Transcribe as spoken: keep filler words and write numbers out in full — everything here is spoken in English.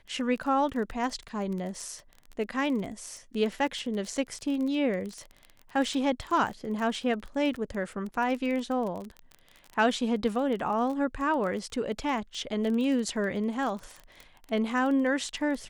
She recalled her past kindness, the kindness, the affection of sixteen years, how she had taught and how she had played with her from five years old, how she had devoted all her powers to attach and amuse her in health, and how nursed her th-